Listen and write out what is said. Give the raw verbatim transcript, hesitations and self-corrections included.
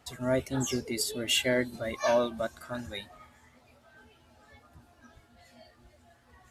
The writing duties were shared by all but Conway.